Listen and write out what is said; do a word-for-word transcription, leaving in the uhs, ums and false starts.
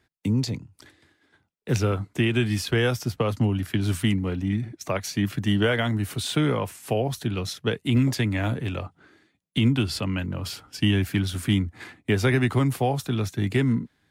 ingenting? Altså, det er et af de sværeste spørgsmål i filosofien, må jeg lige straks sige, fordi hver gang vi forsøger at forestille os, hvad ingenting er, eller intet, som man også siger i filosofien, ja, så kan vi kun forestille os det igennem